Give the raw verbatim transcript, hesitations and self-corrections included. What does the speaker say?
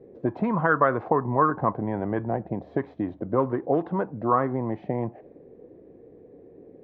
The team hired by the Ford Motor Company in the mid nineteen sixties to build the ultimate driving machine